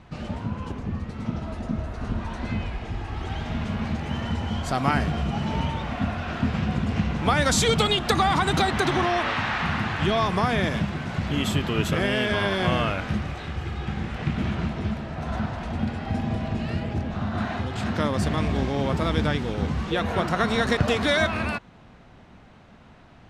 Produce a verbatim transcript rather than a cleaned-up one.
さあ前前がシュートに行ったか、跳ね返ったところ、いやー前いいシュートでしたね、えーはい、キッカーは背番号ご渡辺大吾、いやここは高木が蹴っていく。